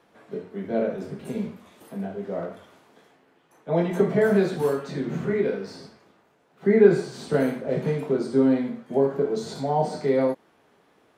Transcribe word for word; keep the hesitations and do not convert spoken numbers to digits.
that Rivera is the king in that regard. And when you compare his work to Frida's, Frida's strength, I think, was doing work that was small scale.